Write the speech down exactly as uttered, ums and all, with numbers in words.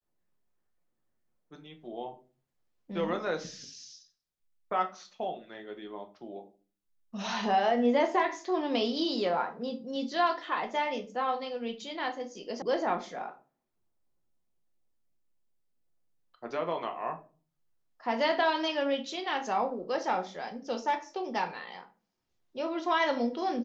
温尼伯，要不然嗯，在 Saxton 那个地方住。呃，你在萨克斯通就没意义了。你你知道卡加里到那个 Regina 才几个小五个小时，卡加到哪儿？卡加到那个 Regina 只要五个小时，你走萨克斯通干嘛呀？你又不是从埃德蒙顿